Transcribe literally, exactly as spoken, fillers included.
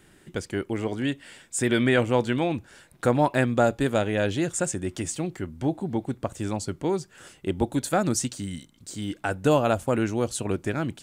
Parce qu'aujourd'hui, c'est le meilleur joueur du monde. Comment Mbappé va réagir? Ça, c'est des questions que beaucoup, beaucoup de partisans se posent. Et beaucoup de fans aussi qui, qui adorent à la fois le joueur sur le terrain, mais qui